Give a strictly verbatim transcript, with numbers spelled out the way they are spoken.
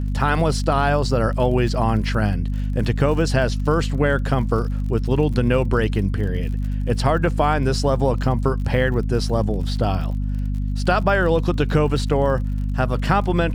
Timeless styles that are always on trend. And Tecovas has first wear comfort with little to no break-in period. It's hard to find this level of comfort paired with this level of style. Stop by your local Tecovas store, have a complimentary